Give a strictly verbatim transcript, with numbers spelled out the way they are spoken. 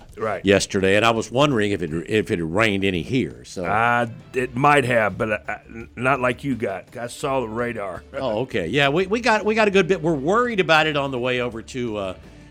right. yesterday, and I was wondering if it if it had rained any here. So uh, it might have, but uh, not like you got. I saw the radar. Oh, okay. Yeah, we, we got we got a good bit. We're worried about it on the way over to uh,